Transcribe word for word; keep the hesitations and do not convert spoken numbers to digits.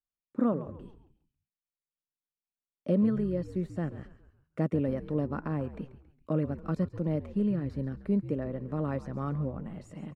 Prologi. Emily ja Susanna, kätilöjä tuleva äiti, olivat asettuneet hiljaisina kynttilöiden valaisemaan huoneeseen.